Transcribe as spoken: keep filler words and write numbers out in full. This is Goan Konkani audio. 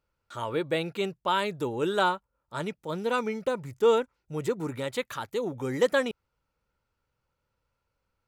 हांवें बँकेंत पांय दवरला आनी पंदरा मिण्टां भितर म्हज्या भुरग्याचें खातें उगडलें तांणी.